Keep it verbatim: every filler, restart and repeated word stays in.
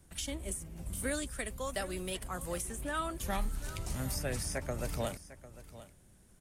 It's really critical that we make our voices known. Trump, I'm so sick of the clip. Sick of the clip.